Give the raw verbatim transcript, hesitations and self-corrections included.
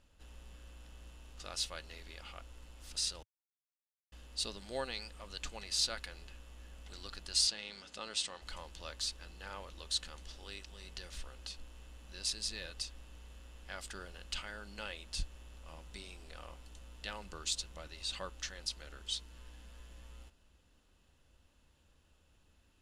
Classified Navy facility. So the morning of the twenty-second, we look at this same thunderstorm complex, and now it looks completely different. This is it after an entire night of being uh, downbursted by these HAARP transmitters.